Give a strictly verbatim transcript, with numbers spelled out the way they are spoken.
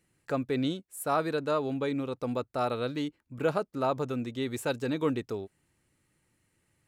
Company ಸಾವಿರದ ಒಂಬೈನೂರ ತೊಂಬತ್ತಾರರಲ್ಲಿ ಬೃಹತ್ ಲಾಭದೊಂದಿಗೆ ವಿಸರ್ಜನೆಗೊಂಡಿತು.